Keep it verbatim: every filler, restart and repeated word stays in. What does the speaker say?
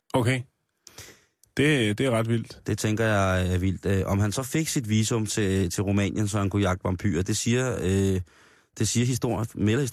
Okay. Det, det er ret vildt. Det tænker jeg er vildt. Om han så fik sit visum til, til Rumænien, så han kunne jagte vampyrer, det siger, øh, det siger historien, melder